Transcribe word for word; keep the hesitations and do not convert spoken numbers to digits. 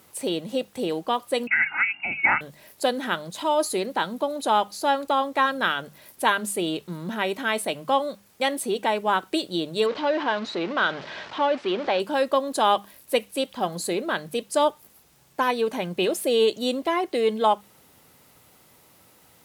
前協調各政進行初選等工作相當艱難，暫時唔係太成功，因此計劃必然要推向選民，開展地區工作，直接同選民接觸。戴耀廷表示，現階段落